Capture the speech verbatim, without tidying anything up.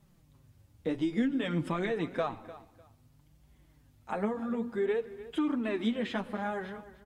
E digulnem fare de ca. Alors lo curet tourne dire sa frase